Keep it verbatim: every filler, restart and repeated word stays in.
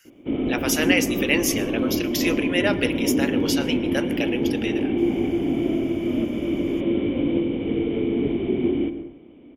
La façana es diferencia de la construcció primera perquè està arrebossada imitant carreus de pedra.